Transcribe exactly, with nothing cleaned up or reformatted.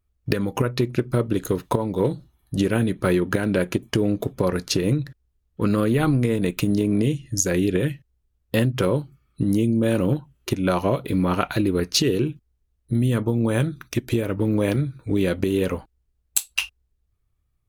Democratic Republic of Congo, jirani pa Uganda ki tung kuporo ceng, uno yam ngene ki nying ni Zaire, ento nying meno ki loko i mwaka alip acel mia bongwen ki pyera bongwen wi abiro.